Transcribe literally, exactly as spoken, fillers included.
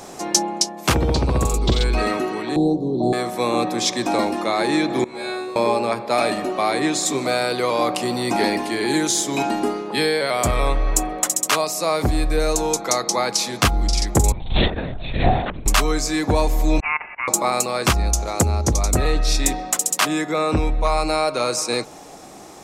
Fumando elenco lindo, levanta os que tão caído. Menor, nós tá aí pra isso, melhor que ninguém, que isso. Yeah, nossa vida é louca com atitude. Dois igual fumar pra nós entrar na tua mente. Ligando pra nada sem